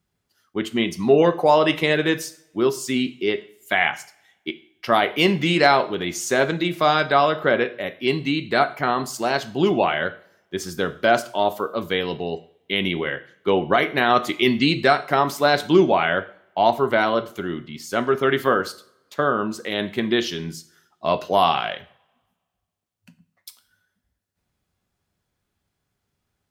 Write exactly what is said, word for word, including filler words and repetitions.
which means more quality candidates will see it fast. Try Indeed out with a seventy-five dollars credit at Indeed.com slash Blue Wire. This is their best offer available anywhere. Go right now to Indeed.com slash Blue Wire. Offer valid through December thirty-first. Terms and conditions apply.